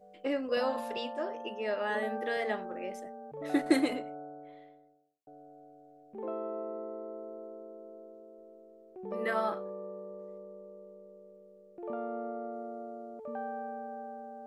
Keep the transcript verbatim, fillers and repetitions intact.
Es un huevo frito y que va dentro de la hamburguesa. No,